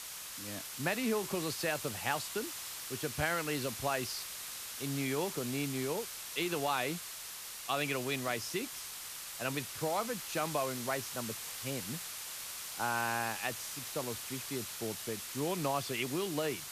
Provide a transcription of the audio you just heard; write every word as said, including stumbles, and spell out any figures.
Yeah. Matty Hill calls us south of Houston, which apparently is a place in New York or near New York. Either way, I think it'll win race six. And I'm with Private Jumbo in race number ten uh, at six dollars fifty at Sportsbet. Draw nicer. It will lead.